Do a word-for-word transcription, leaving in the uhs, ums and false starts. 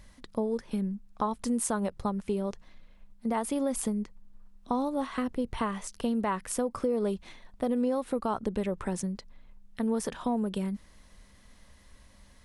old hymn often sung at Plumfield, and as he listened, all the happy past came back so clearly that Emil forgot the bitter present, and was at home again.